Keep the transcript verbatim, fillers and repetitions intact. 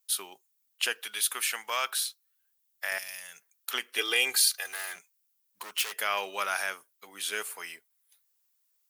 So check the description box and click the links, and then go check out what I have reserved for you.